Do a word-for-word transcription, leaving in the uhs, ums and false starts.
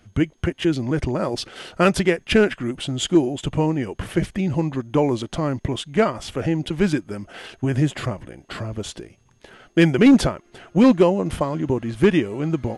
big pictures and little else, and to get church groups and schools to pony up fifteen hundred dollars a time plus gas for him to visit them with his travelling travesty. In the meantime, we'll go and file your buddy's video in the box